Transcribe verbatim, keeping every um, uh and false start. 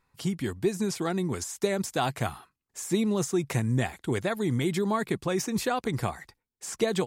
Keep your business running with Stamps dot com. Seamlessly connect with every major marketplace and shopping cart. Schedule